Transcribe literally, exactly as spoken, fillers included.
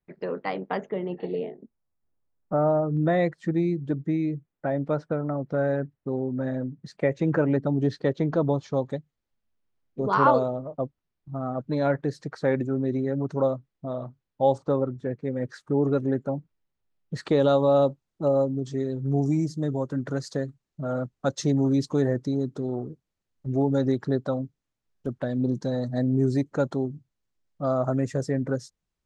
तो time pass करने के लिए? अ, मैं एक्चुअली जब भी टाइम पास करना होता है तो मैं स्केचिंग कर लेता हूँ। मुझे स्केचिंग का बहुत शौक है। तो थोड़ा वाओ। अप, हाँ, अपनी आर्टिस्टिक साइड जो मेरी है वो थोड़ा ऑफ द वर्क जाके मैं एक्सप्लोर कर लेता हूँ। इसके अलावा अ, मुझे मूवीज में बहुत इंटरेस्ट है। अ, अच्छी मूवीज कोई रहती है तो वो मैं देख लेता हूँ जब टाइम मिलता है। एंड म्यूजिक का तो अ, हमेशा से इंटरेस्ट